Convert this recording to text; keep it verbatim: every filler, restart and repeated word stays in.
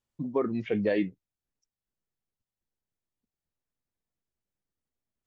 اكبر مشجعين.